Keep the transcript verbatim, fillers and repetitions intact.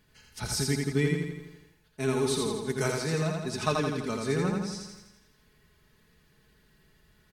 Pacific Bay, and also the gazelle, is Hollywood gazelles.